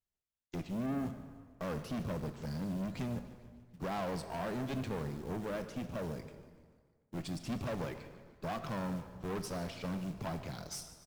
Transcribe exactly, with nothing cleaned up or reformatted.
If you are a TeePublic fan, you can browse our inventory over at TeePublic, which is teepublic.com forward slash John Geek Podcast.